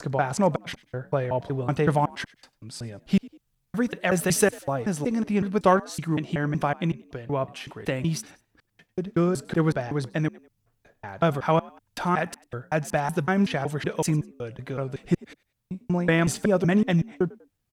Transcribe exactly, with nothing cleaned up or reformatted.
basketball bachelor player, all will take Von He everything as they said flight is living in the end with dark secret and here and five and he went up thing. He's good, good, there was bad, was and there was bad. However, however, time had bad the time shadow over seemed good to go. His family, family, other many and